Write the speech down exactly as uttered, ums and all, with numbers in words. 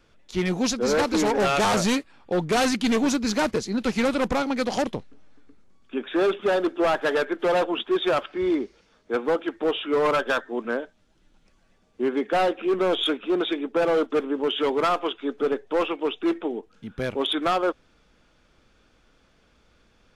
Κυνηγούσε τις γάτες. Ο, ο, Γκάζι, ο Γκάζι κυνηγούσε τις γάτες. Είναι το χειρότερο πράγμα για το χόρτο. Και ξέρεις ποια είναι η πλάκα, γιατί τώρα έχουν στήσει αυτοί εδώ και πόση ώρα και ακούνε. Ειδικά εκείνος, εκείνος εκεί πέρα ο υπερδημοσιογράφος και υπερεκπρόσωπος τύπου, Υπέρ. ο συνάδελφος